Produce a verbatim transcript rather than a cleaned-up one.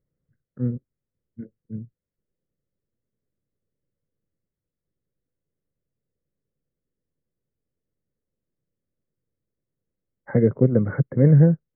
إمم، إمم، إمم. حاجة كل ما خدت منها